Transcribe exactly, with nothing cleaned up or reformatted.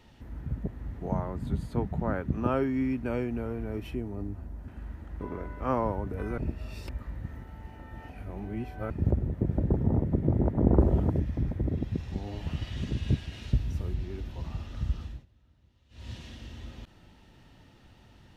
Wow, it's just so quiet. No, no, no, no, Shimon. Oh, there's a... Show me that. Oh, so beautiful.